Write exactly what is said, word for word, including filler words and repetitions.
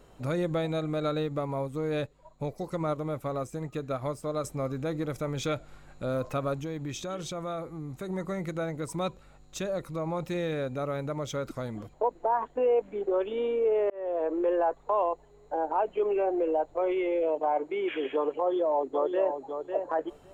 های بین المللی به موضوع حقوق مردم فلسطین که ده ها سال است نادیده گرفته میشه توجه بیشتر شود. فکر میکنین که در این قسمت چه اقداماتی در آینده ما شاهد خواهیم بود؟ خب بحث بیداری ملت ها از جمله ملت های غربی به جانهای آزاده